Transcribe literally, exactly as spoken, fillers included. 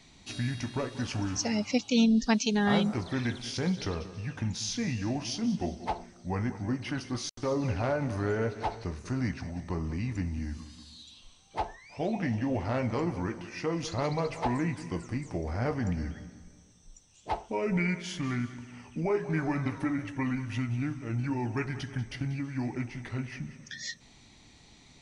For you to practice with. So fifteen twenty-nine. At the village center, you can see your symbol. When it reaches the stone hand there, the village will believe in you. Holding your hand over it shows how much belief the people have in you. I need sleep. Wake me when the village believes in you and you are ready to continue your education.